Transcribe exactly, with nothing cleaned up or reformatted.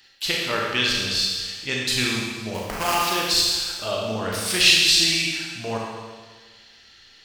kick our business into more profits, uh, more efficiency, more